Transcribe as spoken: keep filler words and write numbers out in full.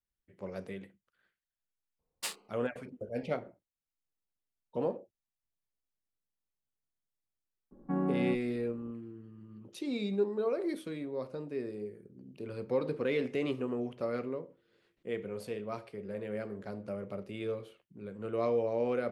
por la tele. ¿Alguna vez fuiste a la cancha? ¿Cómo? Eh, sí, no, la verdad que soy bastante de, de los deportes. Por ahí el tenis no me gusta verlo. Eh, pero no sé, el básquet, la N B A me encanta ver partidos. La- No lo hago ahora